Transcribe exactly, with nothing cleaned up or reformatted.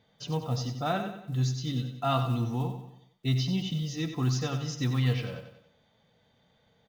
bâtiment principal, de style Art nouveau, est inutilisé pour le service des voyageurs.